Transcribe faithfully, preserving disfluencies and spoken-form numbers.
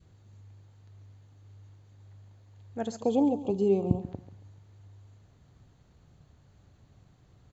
расскажи мне про деревню